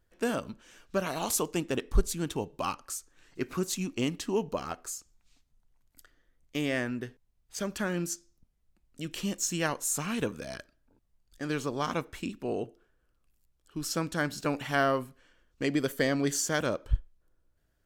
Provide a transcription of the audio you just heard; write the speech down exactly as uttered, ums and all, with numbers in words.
them. But I also think that it puts you into a box. It puts you into a box, and sometimes you can't see outside of that. And there's a lot of people who sometimes don't have maybe the family setup